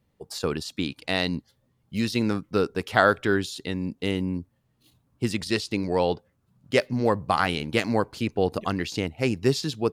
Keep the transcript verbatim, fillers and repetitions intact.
so to speak, and using the, the, the characters in, in his existing world, get more buy-in, get more people to understand, hey, this is what